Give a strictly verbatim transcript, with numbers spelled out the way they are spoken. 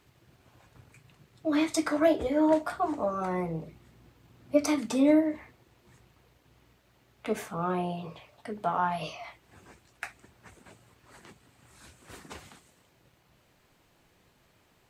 Oh, I have to go right now. Come on. We have to have dinner. Okay, fine. Goodbye.